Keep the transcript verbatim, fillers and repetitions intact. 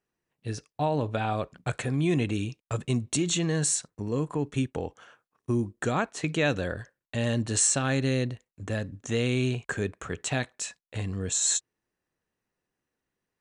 is all about a community of indigenous local people who got together and decided that they could protect and restore